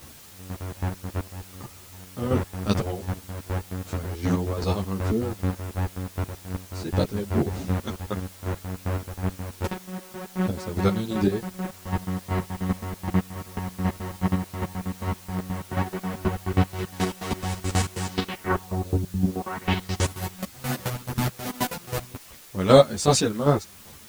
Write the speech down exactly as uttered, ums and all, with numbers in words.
Euh, attends. Enfin, j'ai au hasard un peu. C'est pas très beau. Ça vous donne une idée. Voilà, essentiellement,